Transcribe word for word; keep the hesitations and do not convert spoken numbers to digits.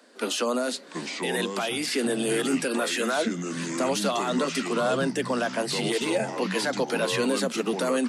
personas en el país y en el nivel internacional. Estamos trabajando articuladamente con la Cancillería porque esa cooperación es absolutamente